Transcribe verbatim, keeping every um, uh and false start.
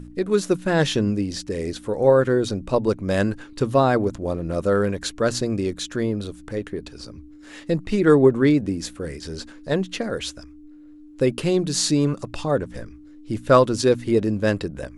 It was the fashion these days for orators and public men to vie with one another in expressing the extremes of patriotism, and Peter would read these phrases and cherish them. They came to seem a part of him. He felt as if he had invented them,